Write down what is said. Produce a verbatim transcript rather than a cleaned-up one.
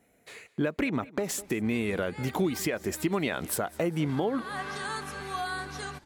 La prima peste nera di cui si ha testimonianza è di molto